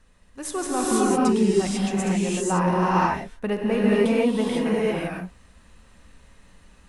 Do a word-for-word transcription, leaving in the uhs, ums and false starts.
This was not needed to keep my interest in him alive, but it made me cave in him.